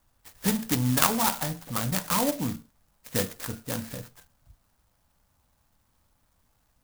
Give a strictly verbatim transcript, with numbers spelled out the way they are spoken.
sind genauer als meine Augen, stellt Christian fest.